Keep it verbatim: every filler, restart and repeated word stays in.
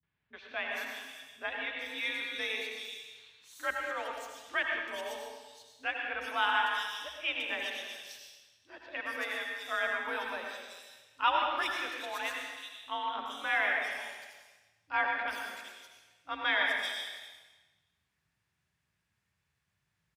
Understand that you can use the scriptural principles that could apply to any nation that's ever been or ever will be. I want to preach this morning on America, our country, America.